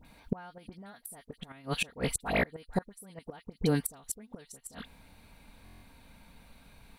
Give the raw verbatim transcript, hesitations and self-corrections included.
While they did not set the Triangle Shirtwaist fire, they purposely neglected to install sprinkler systems.